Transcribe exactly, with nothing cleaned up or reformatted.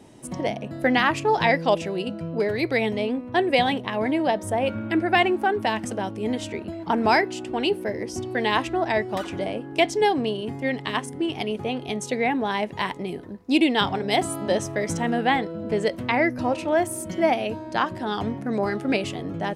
today. For National Agriculture Week, we're rebranding, unveiling our new website, and providing fun facts about the industry. On March twenty-first, for National Agriculture Day, get to know me through an Ask Me Anything Instagram Live at noon. You do not want to miss this first-time event. Visit agriculturalists today dot com for more information. That's